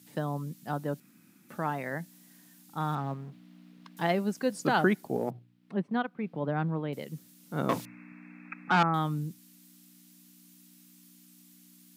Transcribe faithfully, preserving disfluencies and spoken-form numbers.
film uh, the prior. Um, I, it was good it's stuff. The prequel. It's not a prequel. They're unrelated. Oh. Um.